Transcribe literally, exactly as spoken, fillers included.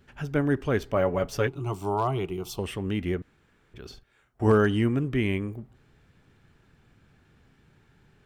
has been replaced by a website and a variety of social media pages, where a human being